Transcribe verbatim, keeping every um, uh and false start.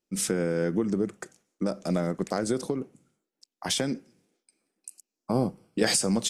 في جولدبرج. لا انا كنت عايز يدخل عشان اه يحصل ماتش